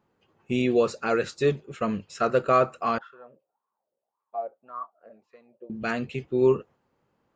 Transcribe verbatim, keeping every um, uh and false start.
He was arrested from Sadakat Ashram, Patna and sent to Bankipore.